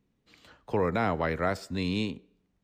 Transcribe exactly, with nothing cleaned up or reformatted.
โคโรนาไวรัสนี้